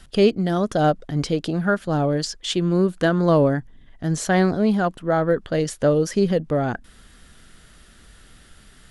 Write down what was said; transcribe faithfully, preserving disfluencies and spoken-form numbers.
Kate knelt up, and taking her flowers, she moved them lower, and silently helped Robert place those he had brought.